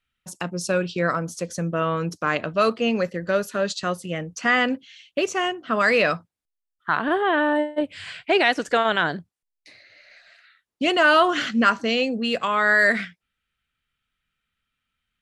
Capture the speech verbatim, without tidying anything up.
episode here on Sticks and Bones by Evoking with your ghost host, Chelsea and Ten. Hey, Ten, how are you? Hi. Hey, guys, what's going on? You know, nothing. We are